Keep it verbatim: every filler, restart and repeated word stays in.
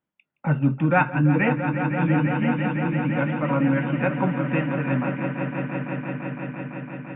Es doctorà en Dret i en Ciències Polítiques per la Universitat Complutense de Madrid.